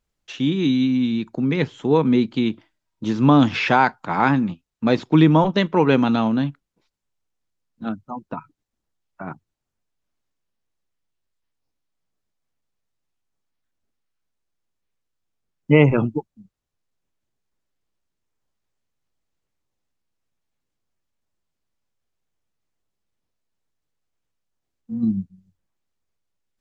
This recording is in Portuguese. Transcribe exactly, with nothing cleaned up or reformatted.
e começou a meio que desmanchar a carne, mas com limão não tem problema não, né? Ah, então tá, tá. É, eu vou- hum.